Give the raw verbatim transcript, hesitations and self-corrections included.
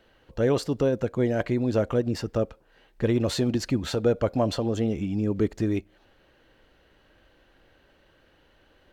Tadyhle to je takový nějaký můj základní setup, který nosím vždycky u sebe, pak mám samozřejmě i jiný objektivy.